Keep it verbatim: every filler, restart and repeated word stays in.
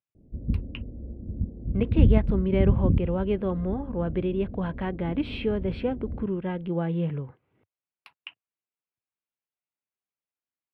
Nĩkĩ gĩatũmire rũhonge rwa gĩthomo rwambĩrĩrie kũhaka ngari ciothe cia thukuru rangi wa yellow?